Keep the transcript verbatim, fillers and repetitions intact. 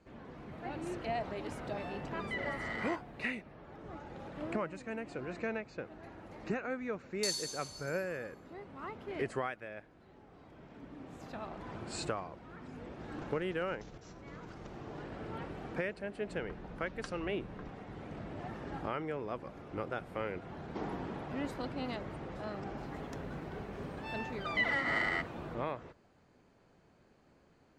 I'm not scared, they just don't need to exist. Okay. Come on, just go next to him, just go next to him. Get over your fears, it's a bird. I don't like it. It's right there. Stop. Stop. What are you doing? Pay attention to me. Focus on me. I'm your lover, not that phone. I'm just looking at um, country roads. Oh.